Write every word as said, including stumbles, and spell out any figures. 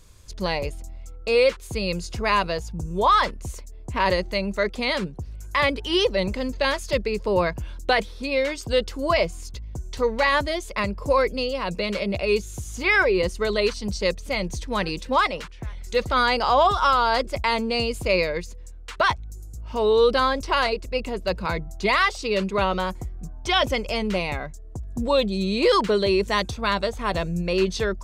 place. It seems Travis once had a thing for Kim and even confessed it before. But here's the twist. Travis and Kourtney have been in a serious relationship since twenty twenty, defying all odds and naysayers. But hold on tight, because the Kardashian drama doesn't end there. Would you believe that Travis had a major